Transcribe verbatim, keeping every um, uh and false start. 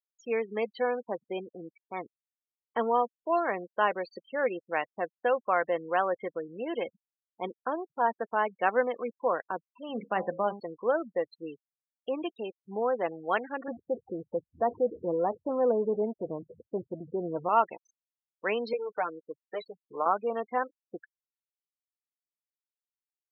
This year's midterms has been intense. And while foreign cybersecurity threats have so far been relatively muted, an unclassified government report obtained by the Boston Globe this week indicates more than one hundred sixty suspected election-related incidents since the beginning of August, ranging from suspicious login attempts to